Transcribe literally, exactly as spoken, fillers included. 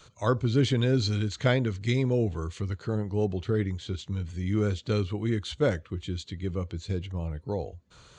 Our position is that it's kind of game over for the current global trading system if the U S does what we expect, which is to give up its hegemonic role.